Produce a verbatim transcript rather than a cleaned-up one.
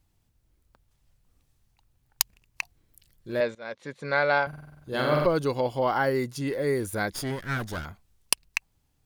Le zãtitina la, yame ƒe dzoxɔxɔ ayi dzi eye zãti adza.